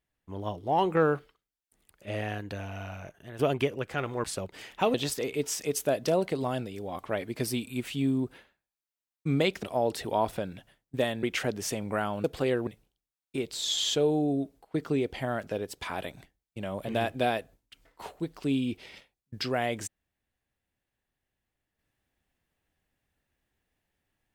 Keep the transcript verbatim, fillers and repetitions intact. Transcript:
a lot longer. And uh, and as well, and get like kind of more so. How it just it's it's that delicate line that you walk, right? Because if you make that all too often, then retread the same ground. The player, it's so quickly apparent that it's padding, you know, and mm-hmm. that that quickly drags